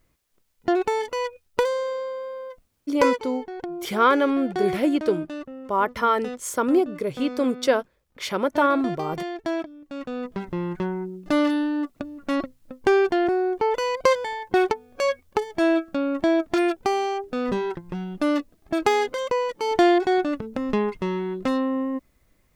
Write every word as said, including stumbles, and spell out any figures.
मूल्यं तु ध्यानं दृढयितुं, पाठान् सम्यक् ग्रहीतुं च क्षमतां बाधते।